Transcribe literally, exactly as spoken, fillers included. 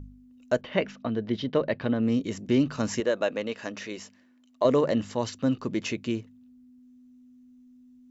A tax on the digital economy is being considered by many countries, although enforcement could be tricky.